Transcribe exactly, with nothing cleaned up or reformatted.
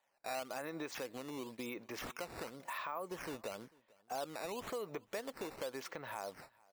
Um, and in this segment, we'll be discussing how this is done, um, and also the benefits that this can have